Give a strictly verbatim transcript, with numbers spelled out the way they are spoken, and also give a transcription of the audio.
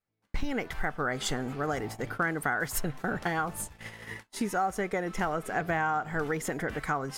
panicked preparation related to the coronavirus in her house. She's also going to tell us about her recent trip to College